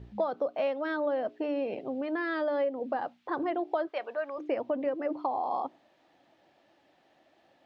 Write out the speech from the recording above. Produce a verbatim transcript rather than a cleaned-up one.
โกรธตัวเองมากเลยอะพี่หนูไม่น่าเลยหนูแบบทำให้ทุกคนเสียไปด้วยหนูเสียคนเดียวไม่พอ